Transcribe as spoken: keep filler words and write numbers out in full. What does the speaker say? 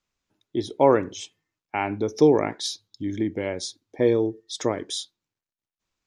is orange and the thorax usually bears pale stripes.